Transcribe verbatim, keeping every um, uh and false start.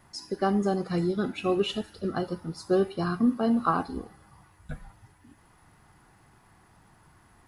Es begann seine Karriere im Showgeschäft im Alter von zwölf Jahren beim Radio.